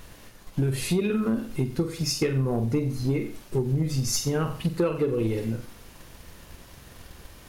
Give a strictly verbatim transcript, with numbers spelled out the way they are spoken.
Le film est officiellement dédié au musicien Peter Gabriel.